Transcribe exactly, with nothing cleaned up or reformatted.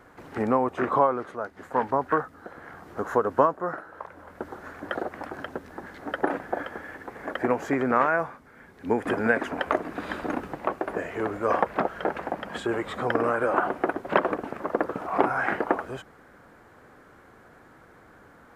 You know what your car looks like. Your front bumper. Look for the bumper. If you don't see it in the aisle, move to the next one. Okay, here we go. Civic's coming right up. Alright, this